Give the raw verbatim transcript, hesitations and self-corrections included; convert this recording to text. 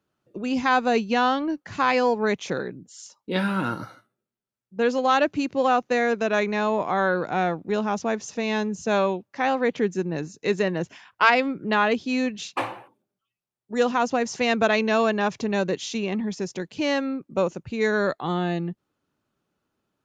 We have a young Kyle Richards. Yeah. There's a lot of people out there that I know are uh, Real Housewives fans, so Kyle Richards in this is in this. I'm not a huge Real Housewives fan, but I know enough to know that she and her sister Kim both appear on